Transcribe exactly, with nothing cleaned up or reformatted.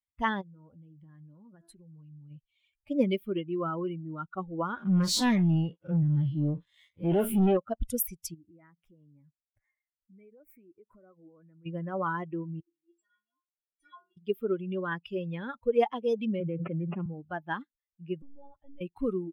tano na ithano gaturumo imwe. Kenya nĩ bũrũri wa ũrĩmi wa kahũa, macani na mahiũ. Nairobi nĩyo capital city ya Kenya. Nairobi ĩkoragwo na mũigana wa andũ mirioni ingĩ bũrũri-inĩ wa Kenya, kũrĩa agendi mendete nĩ ta Mombasa, Gĩthumo, Nakuru